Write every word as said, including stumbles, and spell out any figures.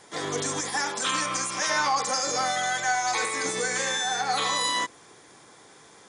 Or do we have to live this hell to learn how this is well?